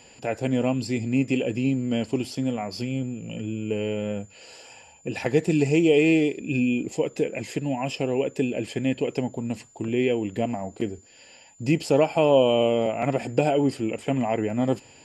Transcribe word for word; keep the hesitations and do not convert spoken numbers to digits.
بتاعت هاني رمزي، هنيدي القديم، فول الصين العظيم، ال- الحاجات اللي هي ايه ال- في وقت ألفين وعشرة، وقت الالفينات، وقت ما كنا في الكليه والجامعه وكده. دي بصراحه انا بحبها قوي في الافلام العربي يعني. انا